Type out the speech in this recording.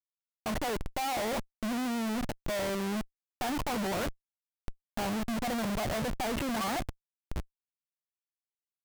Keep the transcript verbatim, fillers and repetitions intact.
Okay, so use a some cardboard. Um, you can put them in whatever size you want.